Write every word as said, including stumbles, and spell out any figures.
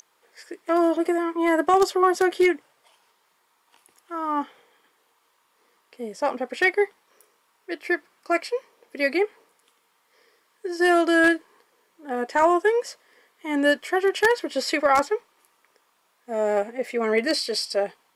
Oh, look at that. Yeah, the Bulbasaur one's so cute. Aw. Okay, Salt and Pepper Shaker. Red Trip Collection. Video game. Zelda uh, towel things. And the treasure chest, which is super awesome. Uh, if you want to read this, just uh,